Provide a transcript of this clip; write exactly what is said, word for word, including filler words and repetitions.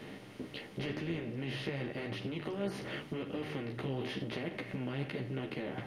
Jacqueline, Michelle and Nicholas were often called Jack, Mike and Nokia.